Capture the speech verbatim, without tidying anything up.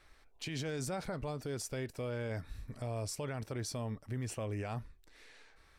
Čiže Záchraň planetu State to je uh, slogan, ktorý som vymyslel ja.